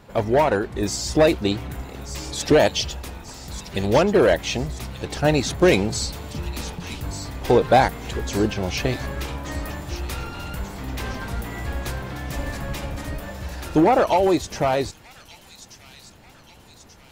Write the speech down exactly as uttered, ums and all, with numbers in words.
of water is slightly stretched in one direction, the tiny springs pull it back to its original shape. The water always tries